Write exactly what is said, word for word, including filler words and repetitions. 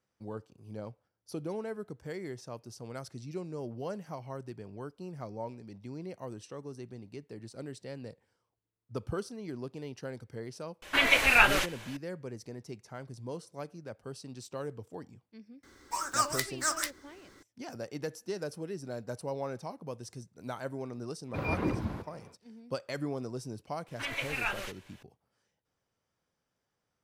working, you know? So don't ever compare yourself to someone else because you don't know, one, how hard they've been working, how long they've been doing it, or the struggles they've been to get there. Just understand that the person that you're looking at and trying to compare yourself, they're going to be there, but it's going to take time because most likely that person just started before you. Mm-hmm. That person, yeah, that, that's yeah, that's what it is. And I, that's why I want to talk about this because not everyone that listens to my podcast is my clients, mm-hmm. but everyone that listens to this podcast compares themselves to other people.